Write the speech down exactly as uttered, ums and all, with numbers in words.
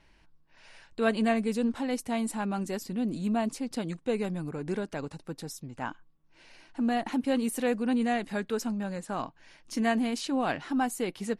또한 이날 기준 팔레스타인 사망자 수는 이만 칠천육백여 명으로 늘었다고 덧붙였습니다. 한편 이스라엘군은 이날 별도 성명에서 지난해 시월 하마스의 기습